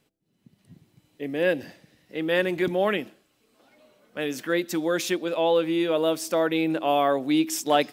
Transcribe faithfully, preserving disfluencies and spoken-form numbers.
Amen. Amen and good morning. Man, it's great to worship with all of you. I love starting our weeks like